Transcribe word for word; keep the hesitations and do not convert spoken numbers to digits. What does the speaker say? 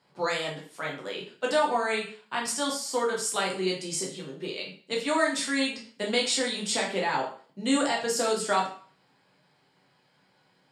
brand friendly. But don't worry, I'm still sort of slightly a decent human being. If you're intrigued, then make sure you check it out. New episodes drop